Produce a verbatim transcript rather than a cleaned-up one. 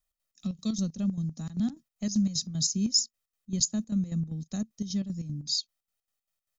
El cos de tramuntana és més massís i està també envoltat de jardins.